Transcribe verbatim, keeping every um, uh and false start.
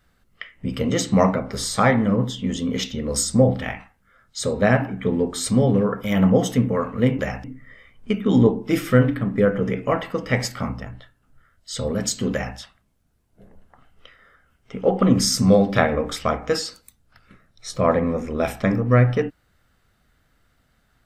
We can just mark up the side notes using H T M L small tag so that it will look smaller, and most importantly that it will look different compared to the article text content. So let's do that. The opening small tag looks like this, starting with the left angle bracket.